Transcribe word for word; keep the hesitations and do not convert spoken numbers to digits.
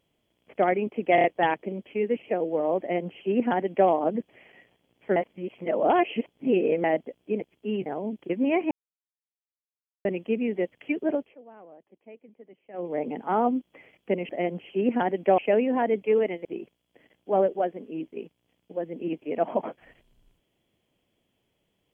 starting to get back into the show world, and she had a dog. For you know, oh, she had, you know, you know, give me a hand. I'm going to give you this cute little Chihuahua to take into the show ring, and I'm finished. And she had a dog. Show you how to do it, and it, well, it wasn't easy. It wasn't easy at all.